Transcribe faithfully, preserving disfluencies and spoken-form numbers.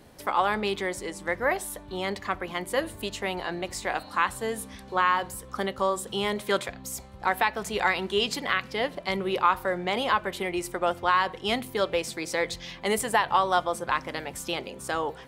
For all our majors is rigorous and comprehensive, featuring a mixture of classes, labs, clinicals, and field trips. Our faculty are engaged and active, and we offer many opportunities for both lab and field-based research, and this is at all levels of academic standing. So